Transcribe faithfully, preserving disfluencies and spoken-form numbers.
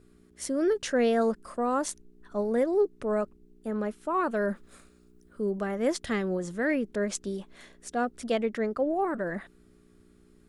Soon the trail crossed a little brook, and my father, who by this time was very thirsty, stopped to get a drink of water.